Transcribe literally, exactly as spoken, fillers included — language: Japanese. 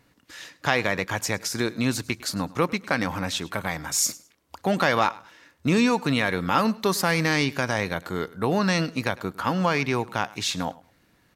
海外で活躍するニュースピックスのプロピッカーにお話を伺います。今回はニューヨークにあるマウントサイナイ医科大学老年医学緩和医療科医師の